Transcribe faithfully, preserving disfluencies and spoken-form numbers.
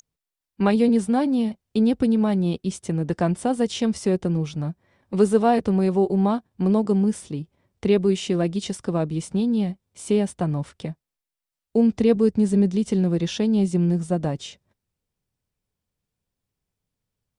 Мое незнание и непонимание истины до конца, зачем все это нужно, вызывает у моего ума много мыслей, требующие логического объяснения сей остановки. Ум требует незамедлительного решения земных задач.